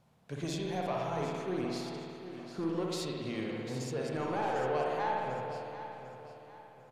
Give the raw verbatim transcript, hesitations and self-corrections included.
Because you have a high priest who looks at you and says, no matter what happens,